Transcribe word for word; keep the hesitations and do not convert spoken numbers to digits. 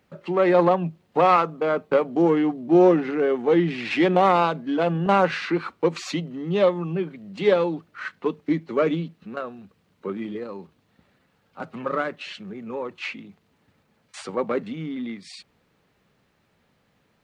светлая лампада тобою, Боже, вожжена для наших повседневных дел, что ты творить нам повелел. От мрачной ночи освободились